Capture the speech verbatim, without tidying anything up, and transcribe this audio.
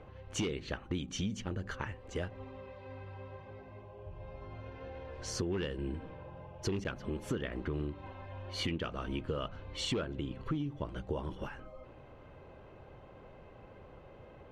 鉴赏力极强的侃家。俗人总想从自然中寻找到一个绚丽辉煌的光环。